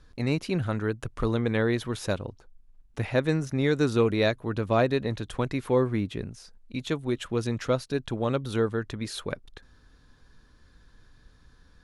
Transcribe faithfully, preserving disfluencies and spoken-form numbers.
In eighteen hundred, the preliminaries were settled. The heavens near the zodiac were divided into twenty-four regions, each of which was entrusted to one observer to be swept.